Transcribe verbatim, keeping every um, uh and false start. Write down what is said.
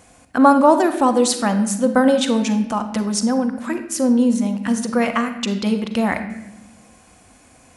Among all their father's friends, the Burney children thought there was no one quite so amusing as the great actor David Garrick.